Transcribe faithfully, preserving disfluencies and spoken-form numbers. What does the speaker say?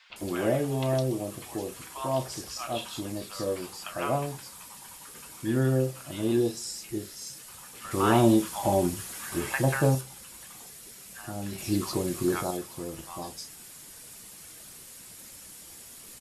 Wherever I want to call the process up to an service around, here an alias is running on reflector, and he's going to apply to the process.